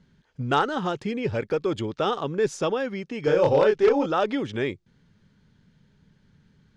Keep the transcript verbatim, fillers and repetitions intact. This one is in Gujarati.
નાના હાથીની હરકતો જોતાં અમને સમય વીતી ગયો હોય તેવું લાગ્યું જ નહીં.